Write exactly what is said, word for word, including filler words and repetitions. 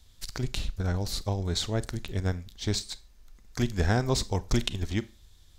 click, but I also always right click and then just click the handles or click in the view